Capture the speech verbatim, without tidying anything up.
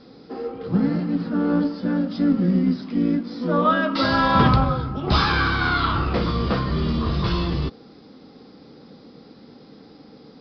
twenty-first century schizoid.